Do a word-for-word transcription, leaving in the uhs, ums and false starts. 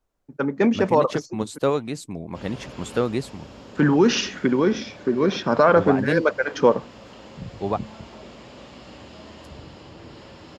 انت من الجنب ما شايفها ورا كانتش بس. في مستوى جسمه، ما كانتش في مستوى جسمه. في الوش في الوش في الوش هتعرف ان هي وبعدين ما كانتش ورا. وب...